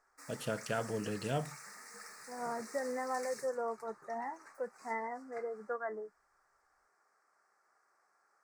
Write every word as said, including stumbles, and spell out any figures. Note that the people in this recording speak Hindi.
अच्छा, क्या बोल रहे थे आप? अ, जलने वाले जो लोग होते हैं, कुछ हैं मेरे एक दो कलीग।